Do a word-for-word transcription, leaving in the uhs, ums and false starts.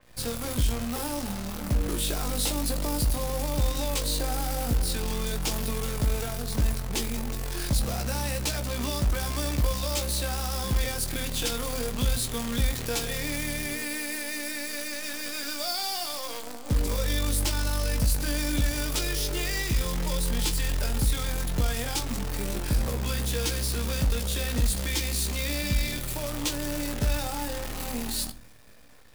Це журнал, включали сонце паство волосся, цілує контури виразних мін, складає теплий блок прямим волоссям, яскрить чарує блиском ліхтарів. Твої уста налиті стиглі вишні, у посмішці танцюють паянки, обличчя риси виточені з пісні, їх форми ідеальність.